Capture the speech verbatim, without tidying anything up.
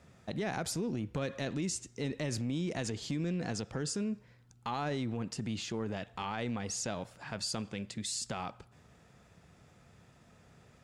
Yeah, absolutely. But at least as me, as a human, as a person, I want to be sure that I myself have something to stop